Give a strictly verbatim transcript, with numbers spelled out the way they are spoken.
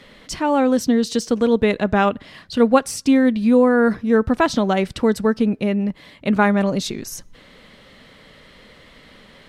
Tell our listeners just a little bit about sort of what steered your your professional life towards working in environmental issues.